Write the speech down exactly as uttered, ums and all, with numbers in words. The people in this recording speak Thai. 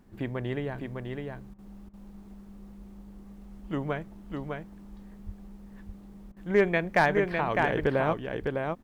พิมพ์วันนี้หรือยังพิมพ์วันนี้หรือยังรู้ไหมรู้ไหมเรื่องนั้นกลายเป็นข่าวใหญ่ไปแล้วใหญ่ไปแล้ว